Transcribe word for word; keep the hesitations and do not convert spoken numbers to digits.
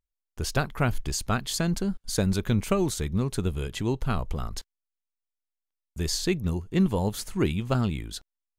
The Statkraft Dispatch Center sends a control signal to the virtual power plant. This signal involves three values: